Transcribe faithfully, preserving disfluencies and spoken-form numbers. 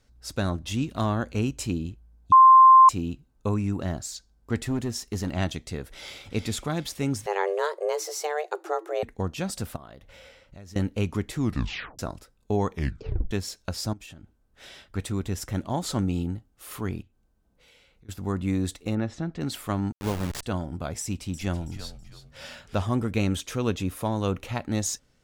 spelled G R A T T O U S. Gratuitous is an adjective. It describes things that are not necessary, appropriate, or justified, as in a gratuitous insult or a gratuitous assumption. Gratuitous can also mean free. Here's the word used in a sentence from Rolling Stone by C T Jones. The Hunger Games trilogy followed Katniss